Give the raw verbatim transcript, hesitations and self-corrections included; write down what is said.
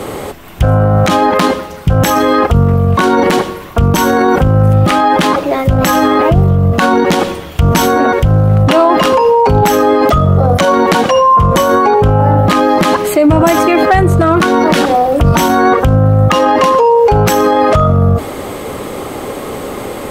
Say bye-bye to your friends now.